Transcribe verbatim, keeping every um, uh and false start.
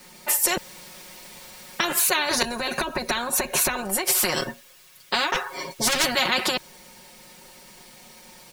Apprentissage de nouvelles compétences qui semblent difficiles. un. J'évite de hacker